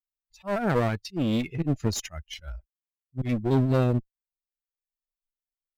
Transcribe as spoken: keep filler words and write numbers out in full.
Tire I T infrastructure. We will learn